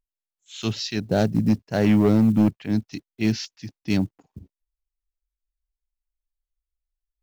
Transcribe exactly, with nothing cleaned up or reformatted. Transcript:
Sociedade de Taiwan durante este tempo